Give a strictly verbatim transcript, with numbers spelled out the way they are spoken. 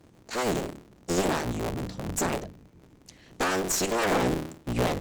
他也依然与我们同在的。当其他人远